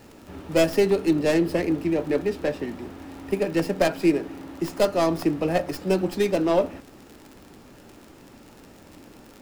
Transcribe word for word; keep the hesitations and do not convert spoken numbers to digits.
वैसे जो एंजाइम्स हैं इनकी भी अपनी अपनी स्पेशलिटी, ठीक है। जैसे पेप्सिन है, इसका काम सिंपल है, इसमें कुछ नहीं करना और